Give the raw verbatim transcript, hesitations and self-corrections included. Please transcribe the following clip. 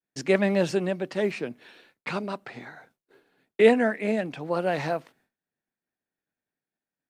He's giving us an invitation. Come up here. Enter into what I have